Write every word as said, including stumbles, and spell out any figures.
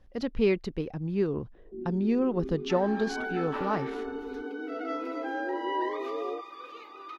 It appeared to be a mule, a mule with a jaundiced view of life.